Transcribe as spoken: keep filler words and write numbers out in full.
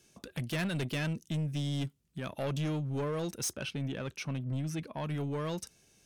again and again in the yeah audio world, especially in the electronic music audio world,